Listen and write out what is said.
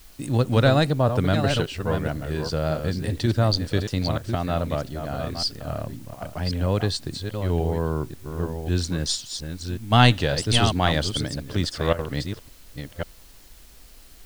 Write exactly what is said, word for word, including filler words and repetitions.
What what I like about the membership program is uh, in, in two thousand fifteen, when I found out about you guys, um, I noticed that your, your business, my guess, this was my estimate, and please correct me,